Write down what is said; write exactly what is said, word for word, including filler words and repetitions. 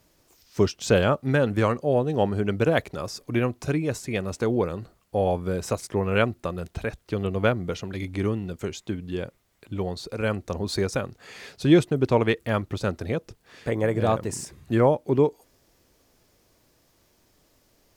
först säga. Men vi har en aning om hur den beräknas. Och det är de tre senaste åren av statslåneräntan den trettionde november som lägger grunden för studielånsräntan hos C S N. Så just nu betalar vi en procentenhet. Pengar är gratis. Eh, ja, och då